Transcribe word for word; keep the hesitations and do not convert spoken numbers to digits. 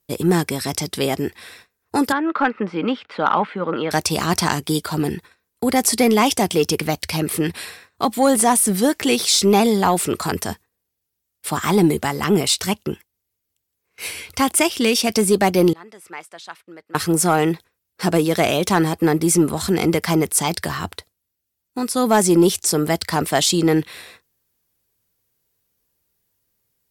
immer gerettet werden. Und dann konnten sie nicht zur Aufführung ihrer Theater-A G kommen oder zu den Leichtathletik-Wettkämpfen, obwohl Sass wirklich schnell laufen konnte. Vor allem über lange Strecken. Tatsächlich hätte sie bei den Landesmeisterschaften mitmachen sollen, aber ihre Eltern hatten an diesem Wochenende keine Zeit gehabt. Und so war sie nicht zum Wettkampf erschienen.